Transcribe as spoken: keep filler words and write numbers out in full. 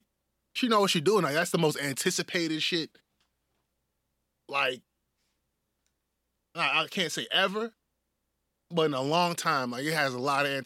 She know what she doing. Like, that's the most anticipated shit. Like, I, I can't say ever, but in a long time, like, it has a lot of